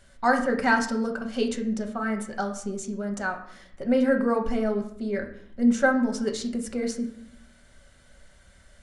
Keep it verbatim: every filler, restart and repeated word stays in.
Arthur cast a look of hatred and defiance at Elsie as he went out, that made her grow pale with fear, and tremble so that she could scarcely